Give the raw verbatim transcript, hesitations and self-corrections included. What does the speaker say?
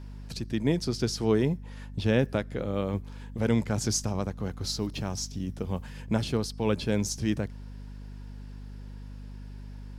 tři týdny, co jste svoji, že, tak uh, Verunka se stává takovou jako součástí toho našeho společenství, tak